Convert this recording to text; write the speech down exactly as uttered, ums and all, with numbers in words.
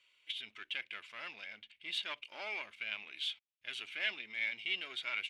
and protect our farmland, he's helped all our families. As a family man, he knows how to